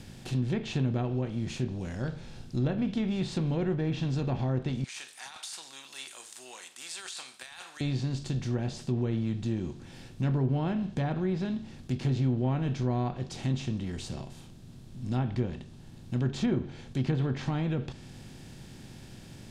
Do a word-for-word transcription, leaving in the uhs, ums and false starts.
conviction about what you should wear, let me give you some motivations of the heart that you should absolutely avoid. These are some bad reasons to dress the way you do. Number one, bad reason, because you want to draw attention to yourself. Not good. Number two, because we're trying to